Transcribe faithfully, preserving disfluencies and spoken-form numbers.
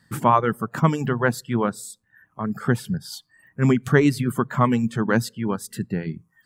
Father, for coming to rescue us on Christmas. And we praise you for coming to rescue us today.